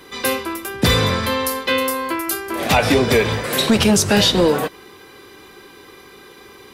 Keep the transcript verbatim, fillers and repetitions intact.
I feel good. Weekend special.